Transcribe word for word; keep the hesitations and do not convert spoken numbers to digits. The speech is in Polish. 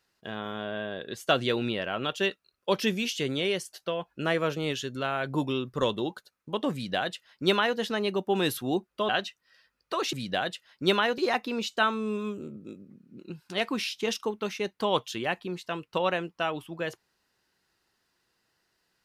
e, Stadia umiera. Znaczy, oczywiście nie jest to najważniejszy dla Google produkt, bo to widać. Nie mają też na niego pomysłu, to widać. To się widać, nie mają jakimś tam, jakąś ścieżką to się toczy, jakimś tam torem ta usługa jest